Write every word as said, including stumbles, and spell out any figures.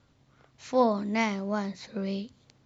four nine one three